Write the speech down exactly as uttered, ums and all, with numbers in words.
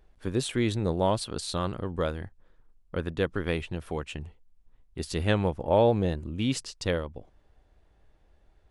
For this reason the loss of a son or brother, or the deprivation of fortune, is to him of all men least terrible.